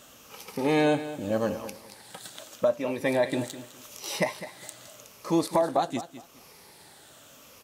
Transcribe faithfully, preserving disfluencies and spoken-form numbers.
Yeah, you never know. It's about the only thing I can... Yeah. Coolest part about these...